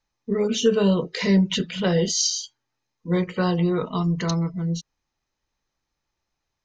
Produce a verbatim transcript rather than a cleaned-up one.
Roosevelt came to place great value on Donovan's